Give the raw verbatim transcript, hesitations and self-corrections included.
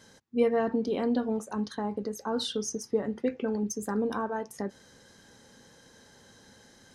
Wir werden die Änderungsanträge des Ausschusses für Entwicklung und Zusammenarbeit selbstverständlich berücksichtigen.